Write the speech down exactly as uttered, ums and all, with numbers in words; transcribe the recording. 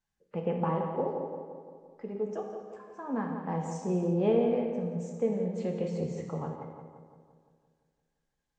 되게 맑고 그리고 조금 선선한 날씨에 좀 시드니를 즐길 수 있을 것 같아.